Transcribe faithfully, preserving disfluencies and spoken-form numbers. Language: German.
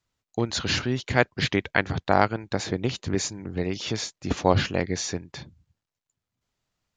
Unsere Schwierigkeit besteht einfach darin, dass wir nicht wissen, welches die Vorschläge sind.